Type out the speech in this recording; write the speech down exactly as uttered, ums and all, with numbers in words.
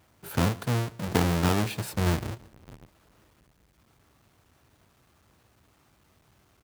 Fruta del nourishes me.